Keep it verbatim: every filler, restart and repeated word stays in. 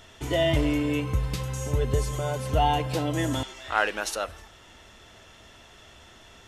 Day with this mudslide coming my. I already messed up.